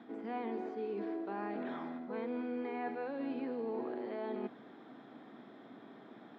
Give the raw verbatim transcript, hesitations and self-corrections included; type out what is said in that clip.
intensified whenever you and